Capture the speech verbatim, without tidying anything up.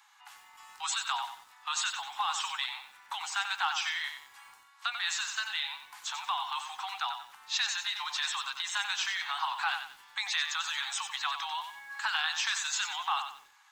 不是岛，而是童话树林，共三个大区域，分别是森林、城堡和浮空岛。现实地图解锁的第三个区域很好看，并且折纸元素比较多，看来确实是魔法